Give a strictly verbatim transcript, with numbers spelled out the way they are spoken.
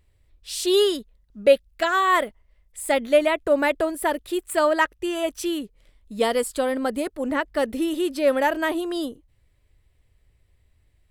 शी! बेक्कार! सडलेल्या टोमॅटोंसारखी चव लागतेय याची. या रेस्टॉरंटमध्ये पुन्हा कधीही जेवणार नाही मी.